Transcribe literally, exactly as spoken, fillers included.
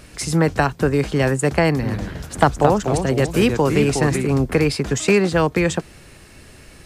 μετά το δύο χιλιάδες δεκαεννέα. Ναι. Στα, στα πόστα, γιατί υποδήγησαν στην κρίση του ΣΥΡΙΖΑ, ο οποίος